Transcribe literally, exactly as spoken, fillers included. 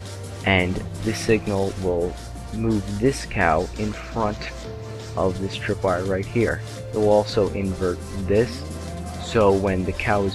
and this signal will move this cow in front of this tripwire right here. It will also invert this, so when the cow is